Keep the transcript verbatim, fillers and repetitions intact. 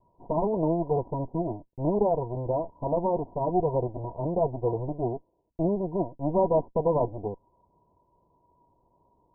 ಸಾವು ನೋವುಗಳ ಸಂಖ್ಯೆಯು ನೂರಾರರಿಂದ ಹಲವಾರು ಸಾವಿರವರೆಗಿನ ಅಂದಾಜುಗಳೊಂದಿಗೆ ಇಂದಿಗೂ ವಿವಾದಾಸ್ಪದವಾಗಿದೆ.